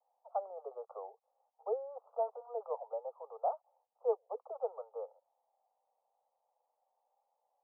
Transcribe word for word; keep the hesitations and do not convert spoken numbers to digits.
आंनि लोगोखौ बै सिख्लाजों लोगो हमलायनायखौ नुना जोबोद गोजोन मोनदों।